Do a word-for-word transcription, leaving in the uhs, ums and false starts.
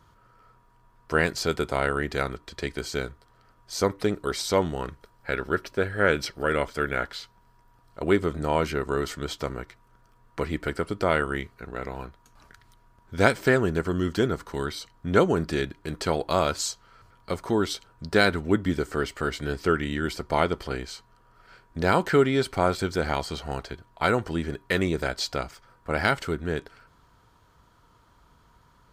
Brant set the diary down to take this in. Something or someone had ripped their heads right off their necks. A wave of nausea rose from his stomach, but he picked up the diary and read on. That family never moved in, of course. No one did until us. Of course, Dad would be the first person in thirty years to buy the place. Now Cody is positive the house is haunted. I don't believe in any of that stuff, but I have to admit,